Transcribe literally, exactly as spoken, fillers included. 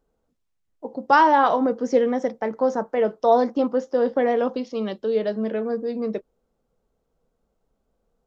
ocupada o me pusieron a hacer tal cosa, pero todo el tiempo estuve fuera de la oficina, tuvieras mi reconocimiento.